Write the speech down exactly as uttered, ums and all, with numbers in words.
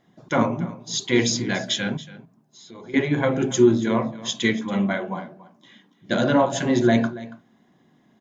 term state selection. So here you have to choose your state one by one. The other option is like